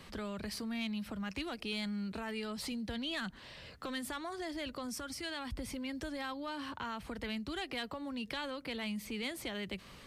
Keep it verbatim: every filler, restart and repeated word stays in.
Otro resumen informativo aquí en Radio Sintonía. Comenzamos desde el Consorcio de Abastecimiento de Aguas a Fuerteventura, que ha comunicado que la incidencia detectada